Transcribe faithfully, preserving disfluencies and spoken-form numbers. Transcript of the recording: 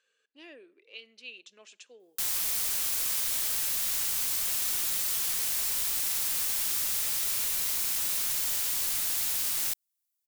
No, indeed, not at all.